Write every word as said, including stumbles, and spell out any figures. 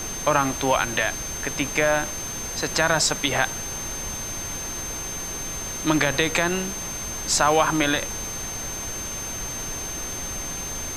orang tua Anda ketika secara sepihak menggadaikan sawah milik